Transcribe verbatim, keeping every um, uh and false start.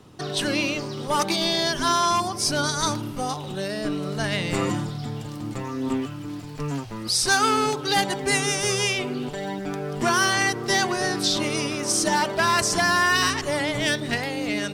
Dream walking on some fallen land. So glad to be right there with she, side by side and hand.